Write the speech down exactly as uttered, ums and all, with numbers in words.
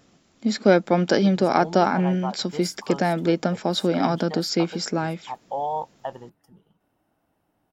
This could have prompted him to utter unsophisticated and blatant falsehoods in order to save his life.